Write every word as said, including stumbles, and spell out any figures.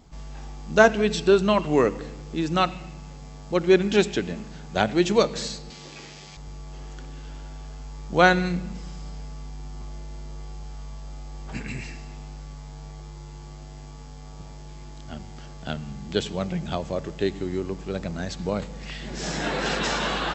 That which does not work is not what we are interested in, that which works. When I'm, I'm just wondering how far to take you, you look like a nice boy.